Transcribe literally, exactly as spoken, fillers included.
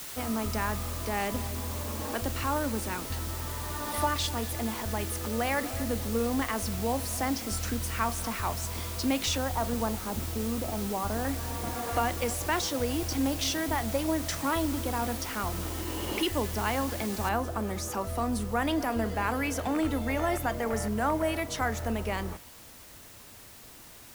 and my dad dead, but the power was out. Flashlights in the headlights glared through the gloom as Wolf sent his troops house to house to make sure everyone had food and water, but especially to make sure that they weren't trying to get out of town. People dialed and dialed on their cell phones, running down their batteries only to realize that there was no way to charge them again.